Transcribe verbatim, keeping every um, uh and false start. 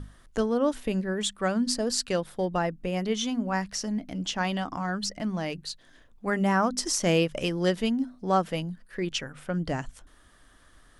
The little fingers, grown so skillful by bandaging waxen and china arms and legs, were now to save a living, loving creature from death.